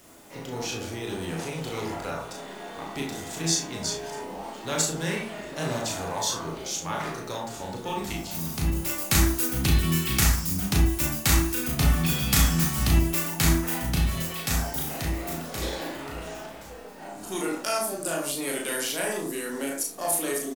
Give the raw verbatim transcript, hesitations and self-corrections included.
Door serveren we je geen droge praat, maar pittige, frisse inzichten. Luister mee en laat je verrassen door de smakelijke kant van de politiek. Goedenavond, dames en heren. Daar zijn we weer met aflevering